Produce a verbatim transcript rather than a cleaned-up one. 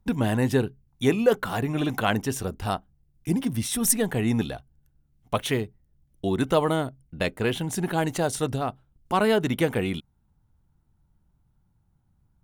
Project manager എല്ലാ കാര്യങ്ങളിലും കാണിച്ച ശ്രദ്ധ എനിക്ക് വിശ്വസിക്കാൻ കഴിയുന്നില്ല. പക്ഷേ ഒരു തവണ ഡെക്കറേഷൻസിന് കാണിച്ച അശ്രദ്ധ പറയാതിരിക്കാൻ കഴിയില്ല.